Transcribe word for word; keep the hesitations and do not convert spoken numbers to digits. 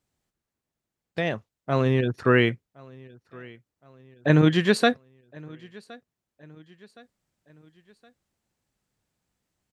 Damn. I only needed three. I only needed three. I only needed And who'd you just say? And who'd you just say? And who'd you just say? And who'd you just say?